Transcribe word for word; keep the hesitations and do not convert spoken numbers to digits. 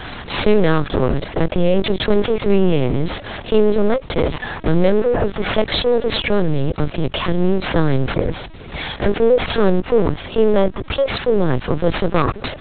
Soon afterward, at the age of twenty-three years, he was elected a member of the section of astronomy of the Academy of Sciences, and from this time forth he led the peaceful life of a savant.